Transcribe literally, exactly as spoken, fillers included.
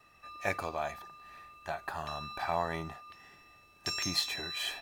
ecolife dot com, powering the Peace Church.